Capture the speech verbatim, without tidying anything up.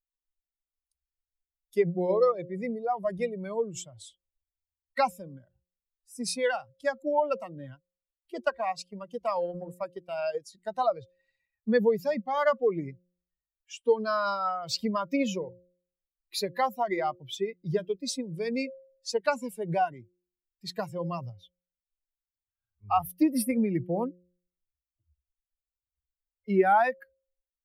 Και μπορώ, επειδή μιλάω, Βαγγέλη, με όλους σας, κάθε μέρα, στη σειρά, και ακούω όλα τα νέα, και τα άσχημα, και τα όμορφα, και τα έτσι, κατάλαβες. Με βοηθάει πάρα πολύ στο να σχηματίζω ξεκάθαρη άποψη για το τι συμβαίνει σε κάθε φεγγάρι της κάθε ομάδας. Mm. Αυτή τη στιγμή, λοιπόν, η ΑΕΚ